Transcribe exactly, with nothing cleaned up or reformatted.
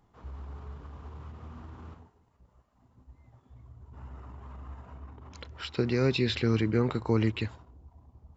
что делать если у ребенка колики